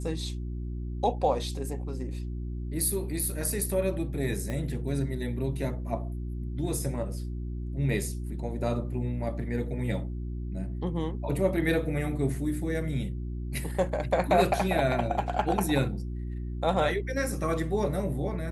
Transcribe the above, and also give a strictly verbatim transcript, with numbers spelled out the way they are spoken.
opostas, inclusive. Isso, isso, essa história do presente, a coisa me lembrou que há, há duas semanas, um mês, fui convidado para uma primeira comunhão, né? Uhum. A última primeira comunhão que eu fui foi a minha, quando eu tinha onze anos. Uhum. Aí, beleza, tava de boa, não, vou, né?